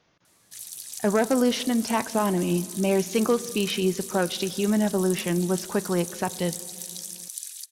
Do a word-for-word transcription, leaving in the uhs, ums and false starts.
A revolution in taxonomy, Mayer's single-species approach to human evolution was quickly accepted.